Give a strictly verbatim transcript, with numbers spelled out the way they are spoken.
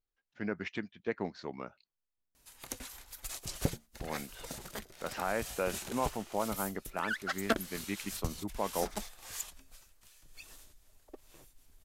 für eine bestimmte Deckungssumme. Und das heißt, da ist immer von vornherein geplant gewesen, wenn wirklich so ein Super-GAU